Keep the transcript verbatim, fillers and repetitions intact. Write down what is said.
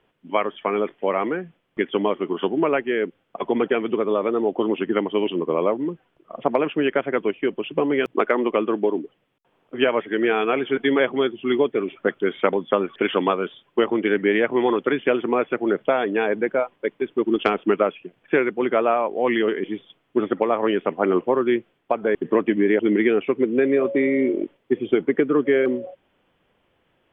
βάρος της φανέλας που φοράμε και της ομάδας που εκπροσωπούμε, αλλά και ακόμα και αν δεν το καταλαβαίναμε, ο κόσμος εκεί θα μας το δώσει να το καταλάβουμε. Θα παλέψουμε για κάθε κατοχή, όπως είπαμε, για να κάνουμε το καλύτερο που μπορούμε. Διάβασα και μια ανάλυση ότι έχουμε τους λιγότερους παίκτες από τις άλλες τρεις ομάδες που έχουν την εμπειρία. Έχουμε μόνο τρεις, οι άλλες ομάδες έχουν επτά, εννιά, έντεκα παίκτες που έχουν ξανασυμμετάσχει. Ξέρετε πολύ καλά, όλοι εσείς που είσαστε πολλά χρόνια στα Final Four, ότι πάντα η πρώτη εμπειρία δημιουργεί ένα σοκ με την έννοια ότι είστε στο επίκεντρο και